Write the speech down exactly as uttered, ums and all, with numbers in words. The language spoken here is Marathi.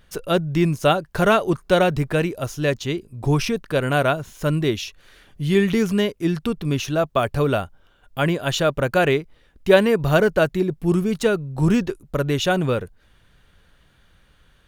अद-दीनचा खरा उत्तराधिकारी असल्याचे घोषित करणारा संदेश यिल्डीझने इल्तुतमिशला पाठवला आणि अशा प्रकारे त्याने भारतातील पूर्वीच्या घुरीद प्रदेशांवर